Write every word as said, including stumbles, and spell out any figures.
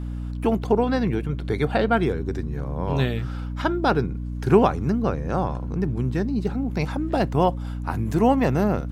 좀 토론회는 요즘 또 되게 활발히 열거든요. 네. 한 발은 들어와 있는 거예요. 근데 문제는 이제 한국당이 한 발 더 안 들어오면은